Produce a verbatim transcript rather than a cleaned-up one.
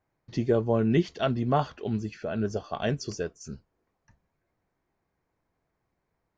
Politiker wollen nicht an die Macht, um sich für eine Sache einzusetzen.